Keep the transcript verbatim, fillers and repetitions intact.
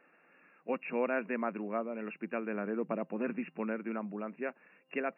ocho horas de madrugada en el hospital de Laredo para poder disponer de una ambulancia que la